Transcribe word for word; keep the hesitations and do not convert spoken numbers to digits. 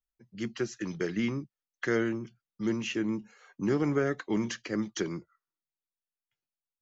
gibt es in Berlin, Köln, München, Nürnberg und Kempten.